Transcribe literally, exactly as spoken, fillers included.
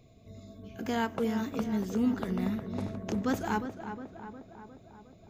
अगर आपको यहाँ इसमें जूम करना है तो बस आप